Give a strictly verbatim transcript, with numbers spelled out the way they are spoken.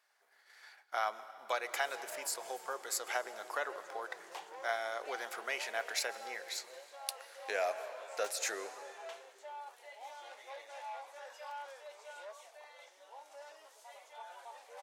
Um, but it kind of defeats the whole purpose of having a credit report uh, with information after seven years. Yeah, that's true.